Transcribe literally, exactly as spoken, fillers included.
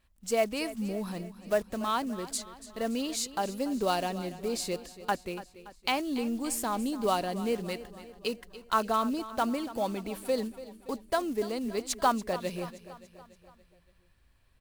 ਜੈਦੇਵ ਮੋਹਨ ਵਰਤਮਾਨ ਵਿੱਚ ਰਮੇਸ਼ ਅਰਵਿੰਦ ਦੁਆਰਾ ਨਿਰਦੇਸ਼ਿਤ ਅਤੇ ਐੱਨ ਲਿੰਗੁਸਾਮੀ ਦੁਆਰਾ ਨਿਰਮਿਤ ਇੱਕ ਆਗਾਮੀ ਤਮਿਲ ਕਾਮੇਡੀ ਫ਼ਿਲਮ ਉੱਤਮ ਵਿਲੇਨ ਵਿੱਚ ਕੰਮ ਕਰ ਰਹੇ ਹਨ।